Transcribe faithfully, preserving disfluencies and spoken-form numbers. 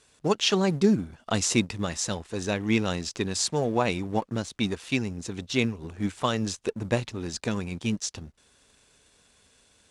What shall I do? I said to myself as I realized in a small way what must be the feelings of a general who finds that the battle is going against him.